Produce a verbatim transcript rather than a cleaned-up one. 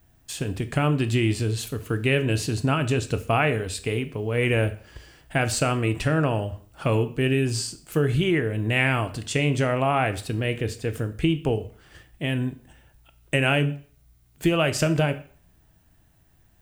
And to come to Jesus for forgiveness is not just a fire escape, a way to have some eternal hope. It is for here and now, to change our lives, to make us different people. And and I feel like sometimes